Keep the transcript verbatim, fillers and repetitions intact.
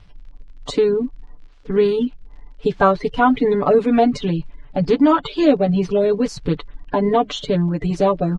two, three. He fell to counting them over mentally, and did not hear when his lawyer whispered and nudged him with his elbow.